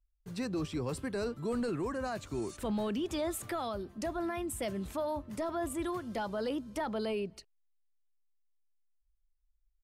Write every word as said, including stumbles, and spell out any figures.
जे दोषी hospital, Gondal road, Rajkot. For more details, call double nine seven four double zero double eight double eight.